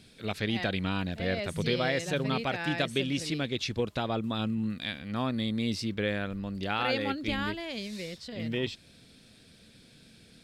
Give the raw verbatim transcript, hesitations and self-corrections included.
la ferita eh, rimane aperta. Eh, Poteva sì, essere una partita bellissima lì, che ci portava al, eh, no, nei mesi pre al mondiale. Pre-mondiale quindi, invece... invece